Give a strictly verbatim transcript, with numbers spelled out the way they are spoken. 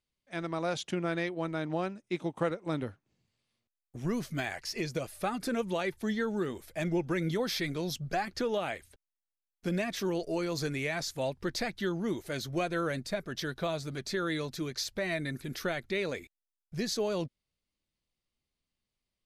N M L S two nine eight one nine one, Equal Credit Lender. RoofMax is the fountain of life for your roof and will bring your shingles back to life. The natural oils in the asphalt protect your roof as weather and temperature cause the material to expand and contract daily. This oil